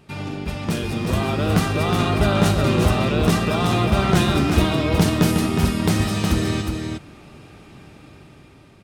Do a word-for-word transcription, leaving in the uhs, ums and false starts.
There's a lot of bother, a lot of bother.